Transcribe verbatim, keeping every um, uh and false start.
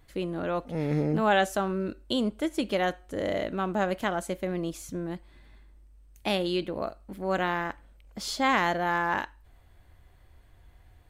kvinnor och mm. några som inte tycker att eh, man behöver kalla sig feminism är ju då våra kära